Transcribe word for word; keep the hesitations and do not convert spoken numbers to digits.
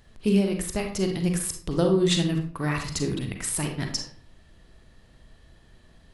He had expected an explosion of gratitude and excitement.